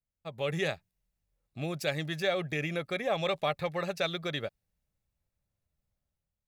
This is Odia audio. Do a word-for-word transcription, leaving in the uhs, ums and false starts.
ବଢ଼ିଆ! ମୁଁ ଚାହିଁବି ଯେ ଆଉ ଡେରି ନକରି ଆମର ପାଠପଢ଼ା ଚାଲୁ କରିବା ।